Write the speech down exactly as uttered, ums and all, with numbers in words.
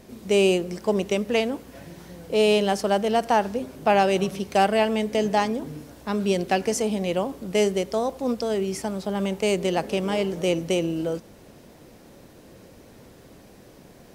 del comité en pleno eh, en las horas de la tarde para verificar realmente el daño ambiental que se generó desde todo punto de vista, no solamente desde la quema del, del, del,